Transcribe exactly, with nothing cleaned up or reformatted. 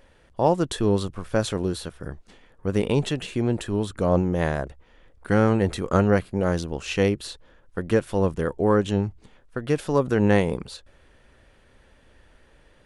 All the tools of Professor Lucifer were the ancient human tools gone mad, grown into unrecognizable shapes, forgetful of their origin, forgetful of their names.